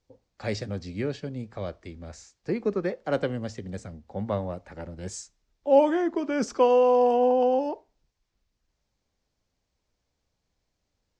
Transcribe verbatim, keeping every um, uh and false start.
会社の事業所に変わっています。ということで、改めまして皆さんこんばんは、高野です。お稽古ですか？